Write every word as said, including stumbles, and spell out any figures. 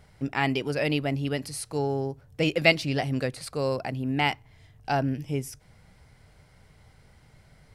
And it was only when he went to school, they eventually let him go to school, and he met um, his